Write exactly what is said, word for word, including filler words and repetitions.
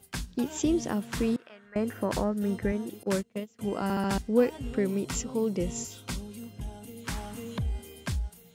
Its SIMs are free and meant for all migrant workers who are work permit holders.